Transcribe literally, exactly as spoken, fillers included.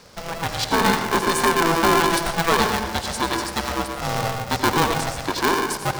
Questo è stato il nostro sistema, il nostro sistema